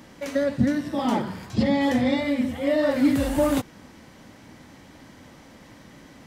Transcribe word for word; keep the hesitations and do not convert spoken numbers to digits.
In that two spot, Chad Hayes, yeah, he's in front of